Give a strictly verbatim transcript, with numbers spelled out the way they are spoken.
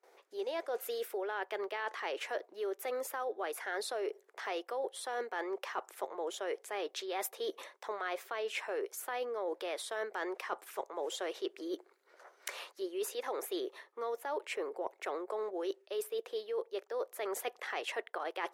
而呢一個智庫啦，更加提出要徵收遺產稅、提高商品及服務稅，即係 G S T， 同埋廢除西澳嘅商品及服務稅協議。而與此同時，澳洲全國總工會 A C T U 亦都正式提出改革